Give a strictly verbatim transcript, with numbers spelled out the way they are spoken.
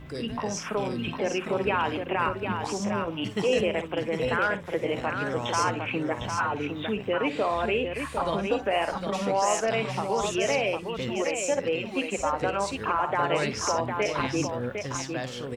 I confronti territoriali tra i comuni e le rappresentanze delle parti sociali, sindacali sui territori, appunto per promuovere e favorire misure e interventi che vadano a dare risposte a dei